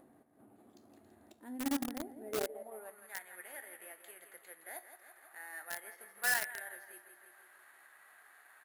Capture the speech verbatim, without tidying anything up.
അങ്ങനെ നമ്മുടെ വെള്ളപ്പം മുഴുവനും ഞാനിവിടെ റെഡിയാക്കി എടുത്തിട്ടുണ്ട്. വളരെ സിമ്പിൾ ആയിട്ടുള്ള റെസിപ്പി